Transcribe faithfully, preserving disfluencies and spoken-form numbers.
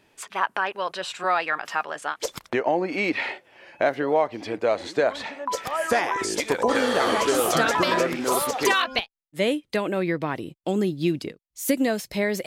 That bite will destroy your metabolism. You only eat after walking ten thousand steps. Fast. Stop it. Stop it. They don't know your body. Only you do. Signos pairs